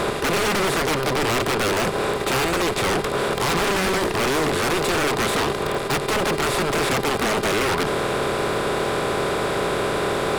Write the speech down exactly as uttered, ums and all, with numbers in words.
పదిహేడవ శతాబ్దపు మార్కెటైన చాందనీ చౌక్ ఆభరణాలు మరియు జరీచీరల కోసం అత్యంత ప్రసిద్ధ షాపింగ్ ప్రాంతాల్లో ఒకటి.